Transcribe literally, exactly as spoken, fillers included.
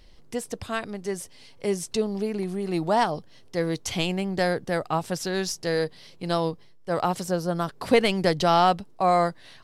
This department is is doing really, really well. They're retaining their, their officers. They're, you know, their officers are not quitting their job or